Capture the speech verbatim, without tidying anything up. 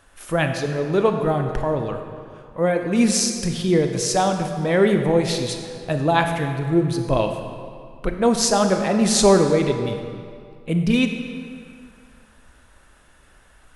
friends in her little-ground parlor, or at least to hear the sound of merry voices and laughter in the rooms above, but no sound of any sort awaited me. Indeed,